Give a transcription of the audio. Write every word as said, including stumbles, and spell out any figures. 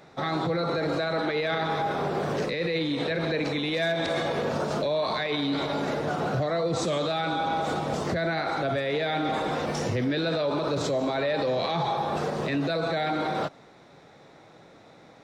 waxaan kula dardaarmayaa inay dardargeliyaan oo ay hore u socdaan kana dhabeeyaan himilada ummadda Soomaaliyeed oo ah in dalkan